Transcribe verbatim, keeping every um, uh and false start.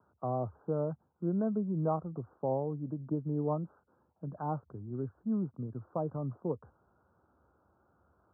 Ah, sir, remember ye not of the fall you did give me once, and after ye refused me to fight on foot?